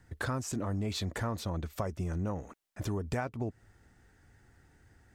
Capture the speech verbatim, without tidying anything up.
a constant our nation counts on to fight the unknown, and through adaptable